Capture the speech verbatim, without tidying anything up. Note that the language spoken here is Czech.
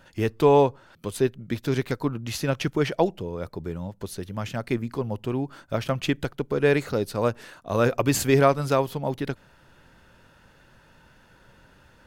Je to, v podstatě bych to řekl, jako když si načipuješ auto, jakoby, no, v podstatě máš nějaký výkon motoru, dáš tam čip, tak to pojede rychlejc, ale, ale abys vyhrál ten závod v tom autě, tak